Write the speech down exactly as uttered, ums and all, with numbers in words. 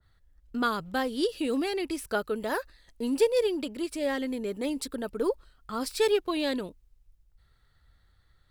మా అబ్బాయి హ్యుమానిటీస్ కాకుండా ఇంజనీరింగ్ డిగ్రీ చేయాలని నిర్ణయించుకున్నప్పుడు ఆశ్చర్యపోయాను.